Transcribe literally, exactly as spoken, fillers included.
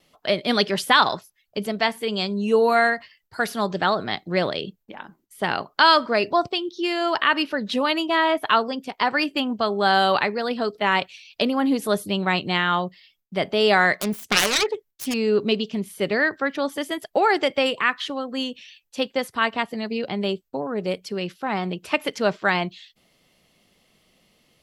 in, in like yourself. It's investing in your personal development, really. Yeah. So, oh, great. Well, thank you, Abby, for joining us. I'll link to everything below. I really hope that anyone who's listening right now, that they are inspired to maybe consider virtual assistants, or that they actually take this podcast interview and they forward it to a friend, they text it to a friend